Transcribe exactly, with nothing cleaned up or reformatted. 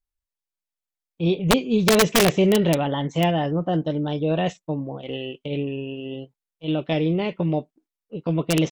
Y, di- y ya ves que las tienen rebalanceadas, ¿no? Tanto el Mayoras como el, el, el Ocarina, como, como que les